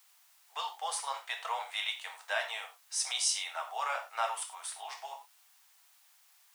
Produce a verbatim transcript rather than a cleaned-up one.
Был послан Петром Великим в Данию с миссией набора на русскую службу